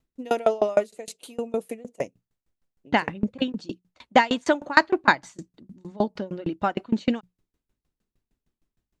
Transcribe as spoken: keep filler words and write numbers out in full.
neurológicas que o meu filho tem. Tá, entendi. Daí são quatro partes. Voltando ali, pode continuar.